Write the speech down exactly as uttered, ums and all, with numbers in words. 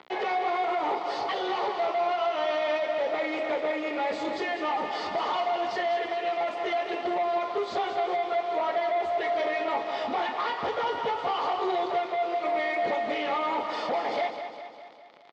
अल्लाह कदई कदई मैं सोचे ना बहावल शेर मेरे वास्ते अज दुआ तुसा करो मैं तुम्हारे वास्ते करे ना मैं आठ दस दफा हबू दे मन में वेख गया और